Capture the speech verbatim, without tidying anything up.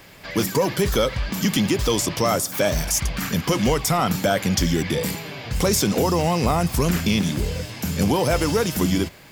With Bro Pickup, you can get those supplies fast and put more time back into your day. Place an order online from anywhere, and we'll have it ready for you to